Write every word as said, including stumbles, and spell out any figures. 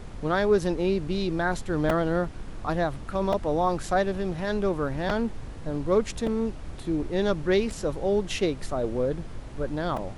When I was an A B master mariner, I'd have come up alongside of him hand over hand and broached him to in a brace of old shakes I would, but now...